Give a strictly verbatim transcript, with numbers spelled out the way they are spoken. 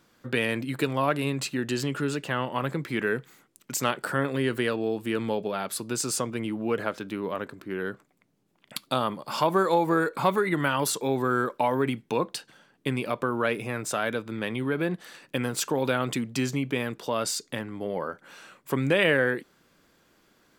band, you can log into your Disney Cruise account on a computer. It's not currently available via mobile app, so this is something you would have to do on a computer. Um, hover over, hover your mouse over Already Booked in the upper right-hand side of the menu ribbon, and then scroll down to Disney Band Plus and More. From there,